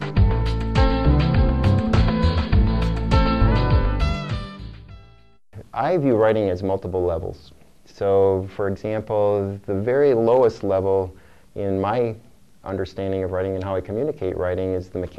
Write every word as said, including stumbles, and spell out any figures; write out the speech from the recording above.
I view writing as multiple levels. So, for example, the very lowest level in my understanding of writing and how I communicate writing is the mechanics.